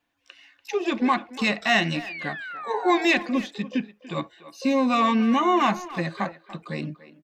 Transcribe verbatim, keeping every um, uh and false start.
Kysyb Makke äänikkä, kohu miet lusti tyttö, sillä on naaste hattukain.